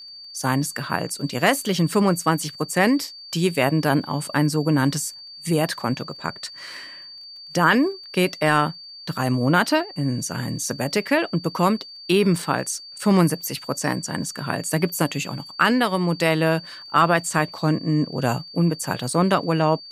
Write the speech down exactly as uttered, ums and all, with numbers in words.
seines Gehalts. Und die restlichen fünfundzwanzig Prozent, die werden dann auf ein sogenanntes Wertkonto gepackt. Dann geht er drei Monate in sein Sabbatical und bekommt ebenfalls fünfundsiebzig Prozent seines Gehalts. Da gibt es natürlich auch noch andere Modelle, Arbeitszeitkonten oder unbezahlter Sonderurlaub.